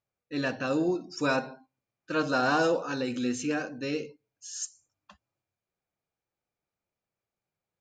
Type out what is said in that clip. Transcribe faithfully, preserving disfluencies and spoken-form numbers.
El ataúd fue trasladado a la iglesia de St.